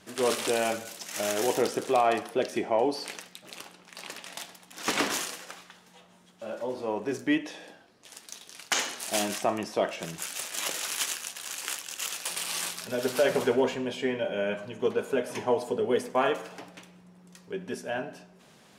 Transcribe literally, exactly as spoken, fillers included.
We got the uh, water supply flexi hose. Uh, also this bit and some instructions. And at the back of the washing machine uh, you've got the flexi hose for the waste pipe with this end.